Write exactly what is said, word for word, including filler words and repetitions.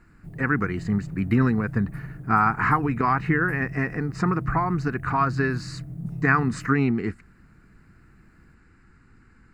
everybody seems to be dealing with, and uh, how we got here, and, and some of the problems that it causes downstream if